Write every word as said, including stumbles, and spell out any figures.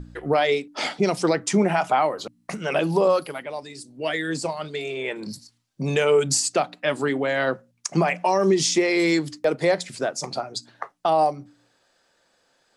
right, you know, for like two and a half hours. And then I look and I got all these wires on me and nodes stuck everywhere. My arm is shaved. Got to pay extra for that sometimes. Um,